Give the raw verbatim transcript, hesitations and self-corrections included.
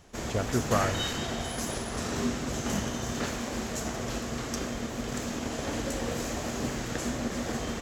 Chapter five.